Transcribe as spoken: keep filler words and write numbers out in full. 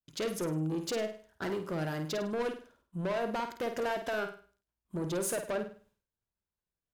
जमनीचें आनी घरांचें मोल मळबाक तेंकलां आतां. म्हजें सपन